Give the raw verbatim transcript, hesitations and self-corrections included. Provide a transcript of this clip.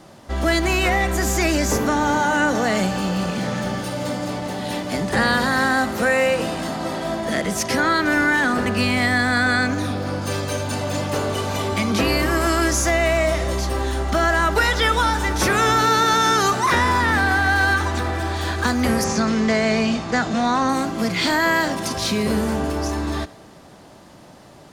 When the ecstasy is far away, and I pray that it's coming around again. And you said, but I wish it wasn't true. Oh, I knew someday that one would have to choose.